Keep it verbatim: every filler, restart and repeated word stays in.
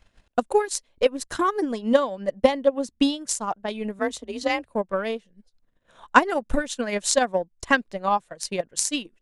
Of course, it was commonly known that Benda was being sought by universities and corporations. I know personally of several tempting offers he had received,